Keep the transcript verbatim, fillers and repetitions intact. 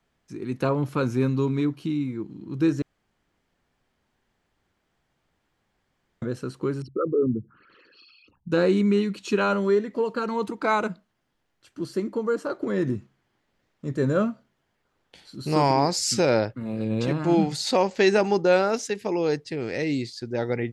Eles estavam fazendo meio que o desenho, essas coisas pra banda. Daí meio que tiraram ele e colocaram outro cara, tipo, sem conversar com ele, entendeu? So- Sobre. Nossa! É, Tipo, só fez a mudança e falou, é, tio, é isso, daí agora